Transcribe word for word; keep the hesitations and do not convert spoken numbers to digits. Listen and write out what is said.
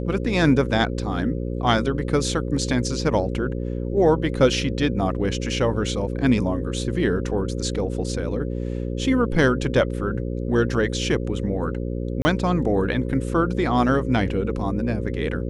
But at the end of that time, either because circumstances had altered, or because she did not wish to show herself any longer severe towards the skillful sailor, she repaired to Deptford, where Drake's ship was moored, went on board, and conferred the honor of knighthood upon the navigator.